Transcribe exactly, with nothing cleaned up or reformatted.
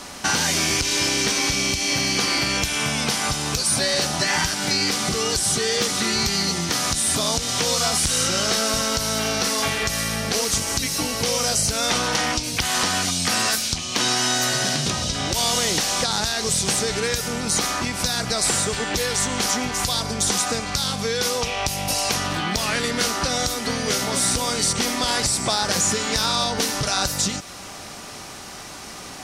Você deve prosseguir. Só um coração modifica um coração. O homem carrega os seus segredos e verga sob o peso de um fardo insustentável. Morre alimentando emoções que mais parecem algo imprático.